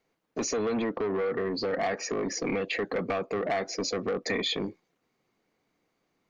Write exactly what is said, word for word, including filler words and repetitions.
The cylindrical rotors are axially symmetric about their axis of rotation.